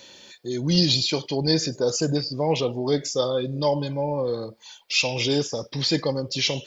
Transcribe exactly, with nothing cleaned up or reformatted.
Et oui, j'y suis retourné, c'était assez décevant. J'avouerai que ça a énormément euh, changé. Ça a poussé comme un petit champignon